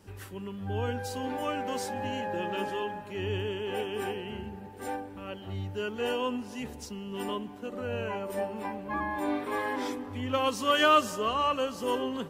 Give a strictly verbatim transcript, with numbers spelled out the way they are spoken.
Von Moll zu Moll das Liederle soll gehen, a Liederle und Sichzen und an Tränen. Spieler so ja Saale sollen